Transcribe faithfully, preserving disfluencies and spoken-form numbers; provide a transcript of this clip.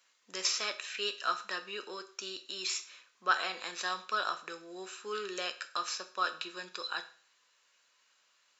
The sad fate of W O T is but an example of the woeful lack of support given to